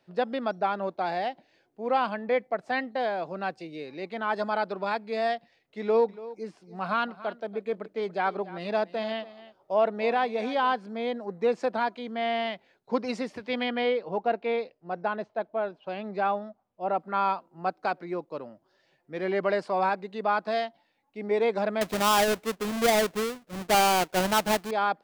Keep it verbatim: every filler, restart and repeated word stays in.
जब भी मतदान होता है पूरा हंड्रेड परसेंट होना चाहिए, लेकिन आज हमारा दुर्भाग्य है कि लोग इस महान कर्तव्य के प्रति जागरूक नहीं रहते हैं। और मेरा यही आज मेन उद्देश्य था कि मैं खुद इस स्थिति में मैं होकर के मतदान स्थल पर स्वयं जाऊं और अपना मत का प्रयोग करूं। मेरे लिए बड़े सौभाग्य की बात है कि मेरे घर में चुनाव आयोग की टीम भी आई थी। उनका कहना था कि आप